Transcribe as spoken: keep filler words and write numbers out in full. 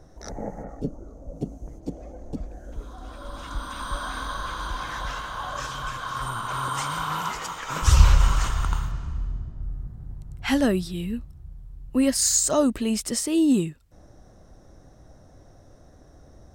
Hello, you. We are so pleased to see you.